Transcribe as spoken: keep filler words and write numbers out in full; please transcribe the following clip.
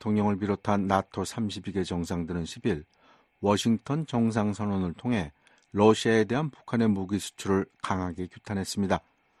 대통령을 비롯한 나토 삼십이 개 정상들은 십일 워싱턴 정상선언을 통해 러시아에 대한 북한의 무기 수출을 강하게 규탄했습니다.